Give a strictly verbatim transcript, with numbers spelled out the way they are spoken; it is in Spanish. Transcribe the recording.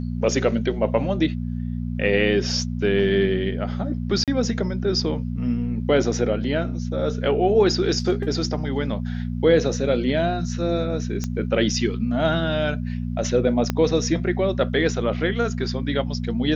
básicamente un mapamundi. Este, ajá, pues sí, básicamente eso. Mm, puedes hacer alianzas. Oh, eso, eso, eso está muy bueno. Puedes hacer alianzas, este, traicionar, hacer demás cosas, siempre y cuando te apegues a las reglas que son, digamos que muy